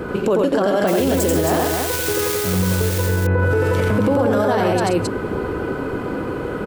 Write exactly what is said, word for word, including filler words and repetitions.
போட்டு கவர் பண்ணி வச்சிருங்க. இப்போ ஒன் ஹவர் ஆயிடுச்சு.